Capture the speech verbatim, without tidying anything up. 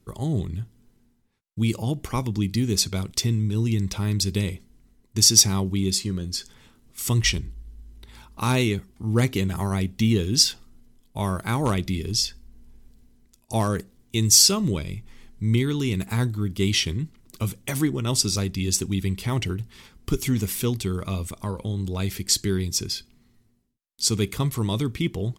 your own, we all probably do this about ten million times a day. This is how we as humans function. I reckon our ideas, are our ideas, are in some way merely an aggregation of everyone else's ideas that we've encountered, put through the filter of our own life experiences. So they come from other people